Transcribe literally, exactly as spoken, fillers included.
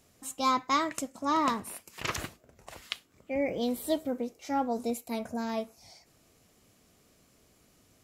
Let's get back to class. You're in super big trouble this time, Clyde.